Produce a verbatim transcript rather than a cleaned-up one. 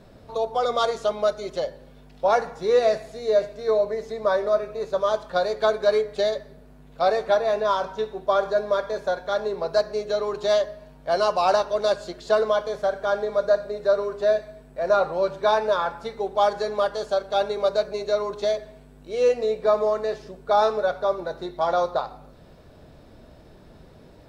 તો પણ મારી સંમતિ છે, પણ જે એસસી એસટી ઓબીસી માઇનોરિટી સમાજ ખરેખર ગરીબ છે, ખરેખર એને આર્થિક ઉપાર્જન માટે સરકારની મદદની જરૂર છે, એના બાળકોના શિક્ષણ માટે સરકારની મદદની જરૂર છે, એના રોજગારના આર્થિક ઉપાર્જન માટે સરકારની મદદની જરૂર છે, એ નિગમોને શું કામ રકમ નથી ફાળવતા?